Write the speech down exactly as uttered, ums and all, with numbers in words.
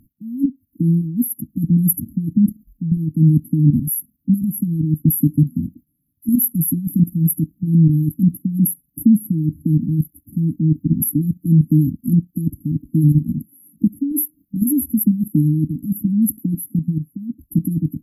And last but most important, building materials. Modified is the superset. This is your fantastic handmade and planned t-shirt that asks car openers left in here and start top handmade. Because what is this material that is most used to be helped to do the